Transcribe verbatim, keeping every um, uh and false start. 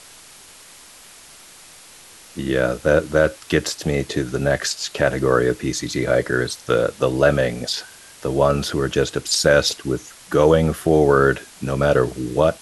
Yeah, that that gets me to the next category of P C T hikers, the the lemmings, the ones who are just obsessed with going forward no matter what